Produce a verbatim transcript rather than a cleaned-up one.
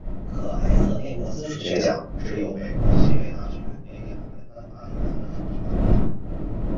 可莱特涅沃斯学校是由美国西北大学